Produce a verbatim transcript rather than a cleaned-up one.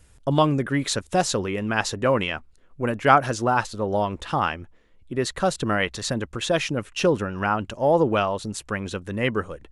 Among the Greeks of Thessaly and Macedonia, when a drought has lasted a long time, it is customary to send a procession of children round to all the wells and springs of the neighborhood,